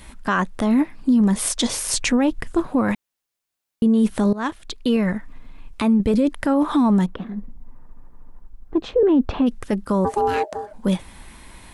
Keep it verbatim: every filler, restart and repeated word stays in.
Got there, you must just strike the horse beneath the left ear and bid it go home again. But you may take the golden apple with